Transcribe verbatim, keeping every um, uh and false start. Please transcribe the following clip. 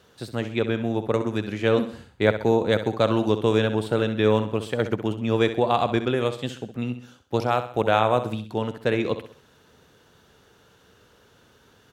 se snaží, aby mu opravdu vydržel jako, jako Karlu Gottovi nebo Celine Dion prostě až do pozdního věku a aby byli vlastně schopní pořád podávat výkon, který od